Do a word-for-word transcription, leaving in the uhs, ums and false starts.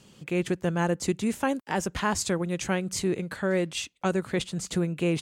engage with them attitude. Do you find as a pastor, when you're trying to encourage other Christians to engage,